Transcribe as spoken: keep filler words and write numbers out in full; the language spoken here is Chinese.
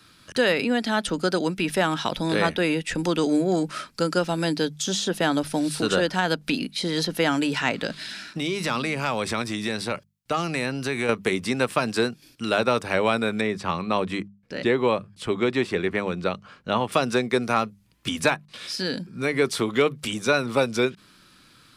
对，因为他楚歌的文笔非常好，同时他对于全部的文物跟各方面的知识非常的丰富，所以他的笔其实是非常厉害的。你一讲厉害，我想起一件事儿，当年这个北京的范增来到台湾的那场闹剧，结果楚歌就写了一篇文章，然后范增跟他比战，是那个楚歌比战范增，